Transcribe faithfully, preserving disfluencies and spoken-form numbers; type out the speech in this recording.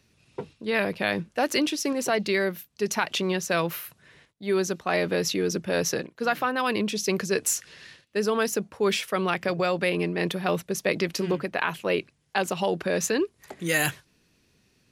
Yeah, okay. That's interesting, this idea of detaching yourself, you as a player versus you as a person. Because I find that one interesting because it's there's almost a push from like a well-being and mental health perspective to mm. look at the athlete as a whole person. Yeah.